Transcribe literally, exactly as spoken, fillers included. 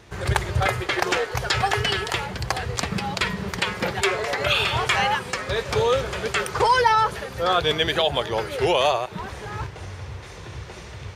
Cola! Ja, den nehme ich auch mal, glaube ich. Uah.